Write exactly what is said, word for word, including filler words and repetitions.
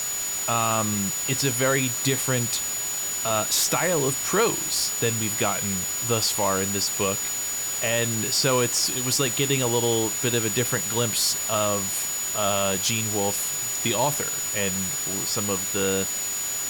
um, it's a very different uh, style of prose than we've gotten thus far in this book. And so it's it was like getting a little bit of a different glimpse of uh, Gene Wolfe, the author, and some of the